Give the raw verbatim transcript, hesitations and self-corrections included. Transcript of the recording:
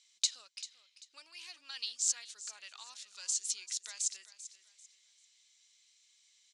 took. When we had money, Cypher got it off of us, as he expressed it.